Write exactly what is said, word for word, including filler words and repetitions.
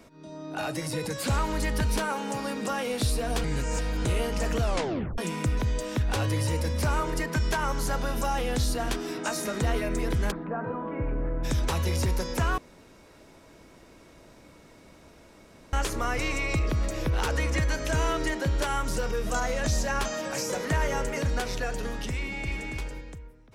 А ты где-то там, где-то там улыбаешься, не так лоу. А ты где-то там, где-то там забываешься, оставляя мир на других. А ты где-то там с моих. А ты где-то там, где-то там забываешься, оставляя мир наш для других.